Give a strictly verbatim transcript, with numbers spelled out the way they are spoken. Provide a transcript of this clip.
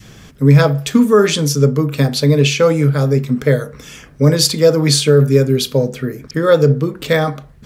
We have two versions of the boot camp, so I'm going to show you how they compare. One is Together We Serve, the other is Fold three. Here are the boot camp